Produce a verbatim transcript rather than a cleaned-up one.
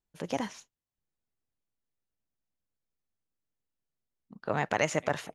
tú quieras, que me parece perfecto.